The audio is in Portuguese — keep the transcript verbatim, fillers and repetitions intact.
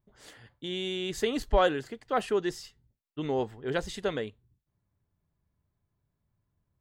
E sem spoilers, o que, que tu achou desse, do novo? Eu já assisti também.